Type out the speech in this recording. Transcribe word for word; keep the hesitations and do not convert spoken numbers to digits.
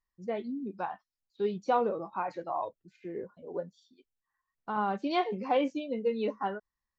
在英语班，所以交流的话，这倒不是很有问题。啊，今天很开心能跟你谈论。